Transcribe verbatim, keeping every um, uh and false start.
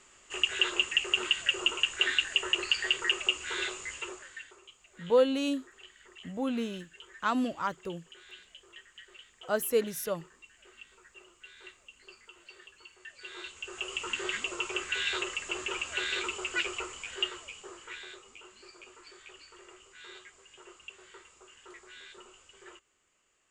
Boli buli amu atu aseliso